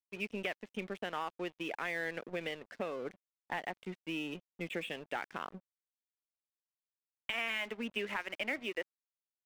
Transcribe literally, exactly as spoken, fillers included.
you can get fifteen percent off with the Iron Women code at F two C nutrition dot com. And we do have an interview this